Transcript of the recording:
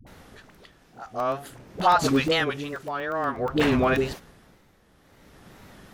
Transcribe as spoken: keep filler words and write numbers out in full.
of possibly damaging your firearm or getting one of these